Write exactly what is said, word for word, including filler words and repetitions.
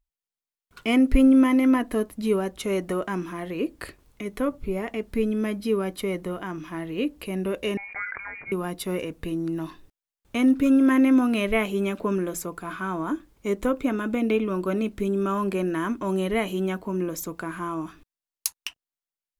En piny mane ma thoth ji wacho e dho Amharic? Ethiopia e piny ma ji wacho e dho Amharic kendo en ji wacho e pinyno. En piny mane mong'ere ahinya kuom loso kahawa? Ethiopia ma bende iluongo ni piny maonge nam ong'ere ahinya kuom loso kahawa.